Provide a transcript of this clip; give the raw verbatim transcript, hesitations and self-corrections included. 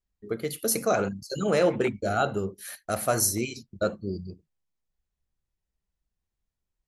Porque, tipo assim, claro, né, você não é obrigado a fazer e estudar tudo.